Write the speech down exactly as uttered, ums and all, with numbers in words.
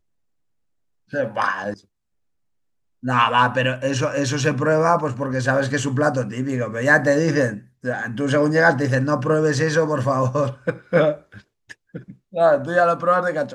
Va, no, va, pero eso, eso se prueba pues porque sabes que es un plato típico, pero ya te dicen, o sea, tú según llegas te dicen, no pruebes eso, por favor. Claro, tú ya lo pruebas de cacho.